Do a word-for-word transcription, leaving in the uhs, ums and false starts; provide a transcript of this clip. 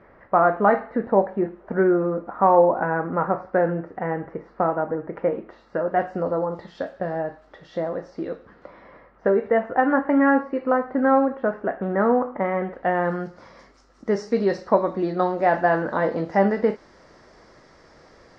But I'd like to talk you through how um, my husband and his father built a cage. So that's another one to, sh uh, to share with you. So if there's anything else you'd like to know, just let me know. And um, this video is probably longer than I intended it.